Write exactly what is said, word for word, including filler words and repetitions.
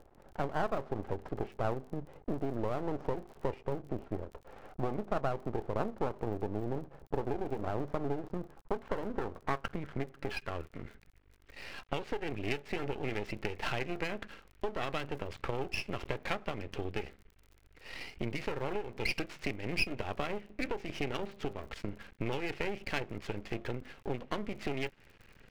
Ein Arbeitsumfeld zu gestalten, in dem Lernen selbstverständlich wird, wo Mitarbeitende Verantwortung übernehmen, Probleme gemeinsam lösen und Veränderung aktiv mitgestalten. Außerdem lehrt sie an der Universität Heidelberg und arbeitet als Coach nach der Kata-Methode. In dieser Rolle unterstützt sie Menschen dabei, über sich hinauszuwachsen, neue Fähigkeiten zu entwickeln und ambitioniert